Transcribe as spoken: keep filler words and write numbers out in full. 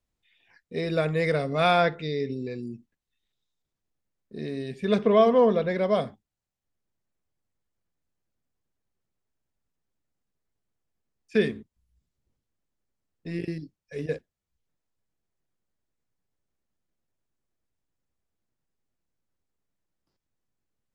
Eh, la negra va, que el, el, eh, ¿sí la has probado o no? La negra va. Sí. Y ella,